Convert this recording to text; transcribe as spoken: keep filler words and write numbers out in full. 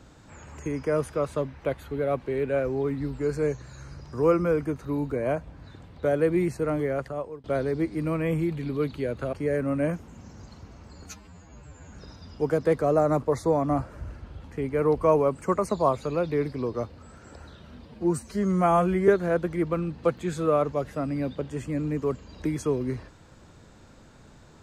ठीक है, उसका सब टैक्स वगैरह पेड है। वो यूके से रॉयल मेल के थ्रू गया, पहले भी इस तरह गया था और पहले भी इन्होंने ही डिलीवर किया था किया इन्होंने। वो कहते हैं कल आना परसों आना, ठीक है। रोका हुआ है, छोटा सा पार्सल है डेढ़ किलो का। उसकी मालियत है तकरीबन पच्चीस हज़ार पाकिस्तानी या पच्चीस यानी तो तीस होगी।